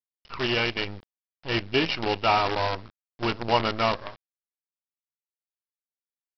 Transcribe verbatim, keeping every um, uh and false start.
creating a visual dialogue with one another.